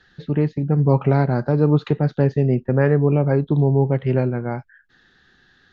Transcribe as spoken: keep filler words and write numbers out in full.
सुरेश एकदम बौखला रहा था जब उसके पास पैसे नहीं थे। मैंने बोला भाई तू मोमो का ठेला लगा।